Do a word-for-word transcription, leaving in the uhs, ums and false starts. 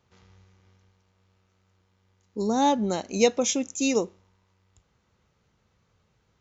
ладно я пошутил